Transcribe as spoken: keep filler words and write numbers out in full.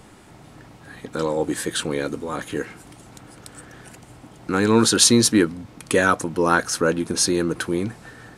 That'll all be fixed when we add the black here. Now you'll notice there seems to be a gap of black thread you can see in between.